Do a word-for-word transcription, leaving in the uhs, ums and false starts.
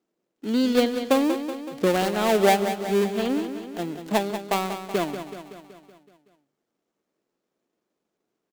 Li Lianfeng, Joanna Wong Ziheng, and Tong Fa Xiong.